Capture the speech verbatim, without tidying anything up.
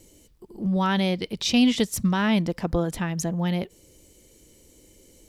wanted, it changed its mind a couple of times on when it